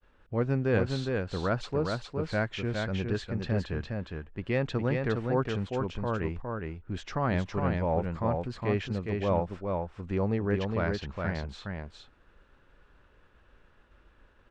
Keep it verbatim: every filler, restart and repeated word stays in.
More than this, More than this the, restless, the restless, the factious, the factious and the discontented, and the discontented began to began link their, to link fortunes, their fortunes to a party, to a party whose triumph, whose triumph would involve, would involve confiscation, confiscation of the wealth of the, wealth of the only rich, the only class, rich in class in France. France.